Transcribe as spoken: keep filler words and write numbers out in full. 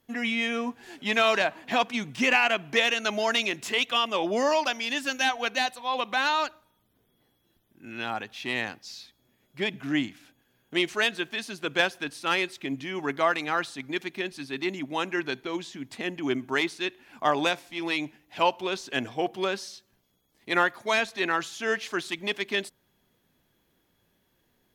you, you know, to help you get out of bed in the morning and take on the world? I mean, isn't that what that's all about? Not a chance. Good grief. I mean, friends, if this is the best that science can do regarding our significance, is it any wonder that those who tend to embrace it are left feeling helpless and hopeless? In our quest, in our search for significance,